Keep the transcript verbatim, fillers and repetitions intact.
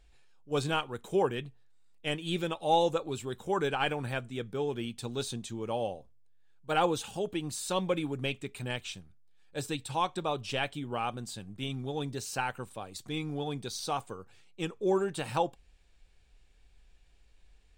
was not recorded, and even all that was recorded, I don't have the ability to listen to it all. But I was hoping somebody would make the connection as they talked about Jackie Robinson being willing to sacrifice, being willing to suffer in order to help